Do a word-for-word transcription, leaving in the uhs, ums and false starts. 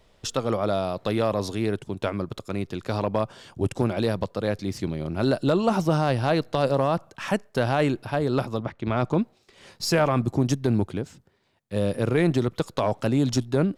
اشتغلوا على طيارة صغيرة تكون تعمل بتقنية الكهرباء وتكون عليها بطاريات ليثيوم ايون. هلا للحظة هاي هاي الطائرات حتى هاي هاي اللحظة اللي بحكي معاكم سعرها بيكون جدا مكلف، آه الرينج اللي بتقطعه قليل جدا،